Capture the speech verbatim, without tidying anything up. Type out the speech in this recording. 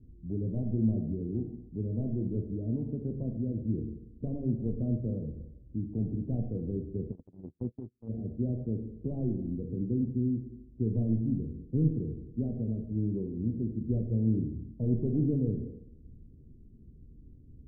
Bulevardul Magheru, Bulevardul Gătianu către Patriarhie. Cea mai importantă și complicată veste este aceea că Plaiul Independenței se va închide între Piața Națiunilor Unite și Piața Unirii. Autobuzele